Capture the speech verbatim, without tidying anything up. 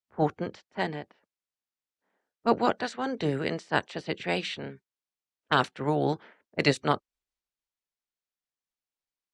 important tenet. But what does one do in such a situation? After all, it is not